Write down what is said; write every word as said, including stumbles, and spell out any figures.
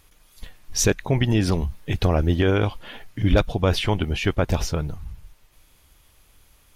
Cette combinaison, étant la meilleure, eut l'approbation de Monsieur Patterson.